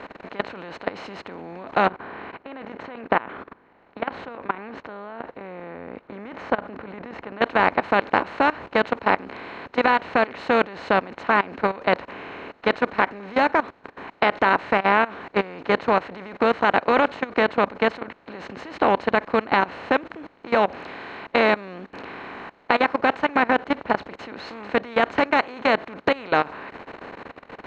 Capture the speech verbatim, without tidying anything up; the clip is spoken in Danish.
ghettolister i sidste uge. Og en af de ting, der jeg så mange steder øh, i mit sådan politiske netværk af folk, der er for ghettopakken, det var, at folk så det som et tegn på, at ghettopakken virker, at der er færre øh, ghettoer, fordi vi er gået fra, at der er otteogtyve ghettoer på ghettolisten sidste år, til der kun er femten i år. Øhm, og jeg kunne godt tænke mig at høre dit perspektiv, fordi jeg tænker ikke, at du deler